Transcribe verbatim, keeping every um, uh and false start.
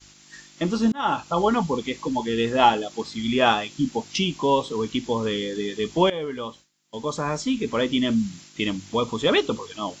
Entonces nada, está bueno porque es como que les da la posibilidad a equipos chicos o equipos de, de, de pueblos o cosas así que por ahí tienen, tienen buen funcionamiento porque no,